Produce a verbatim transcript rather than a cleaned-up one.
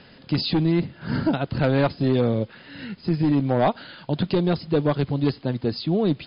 questionner à travers ces, euh, ces éléments-là. En tout cas, merci d'avoir répondu à cette invitation. Et puis